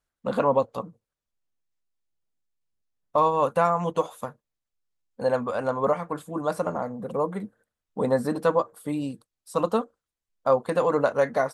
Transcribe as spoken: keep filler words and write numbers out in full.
من غير ما ابطل. اه طعمه تحفه. انا لما أنا لما بروح اكل فول مثلا عند الراجل وينزل لي طبق فيه سلطه او كده، اقول له لا رجع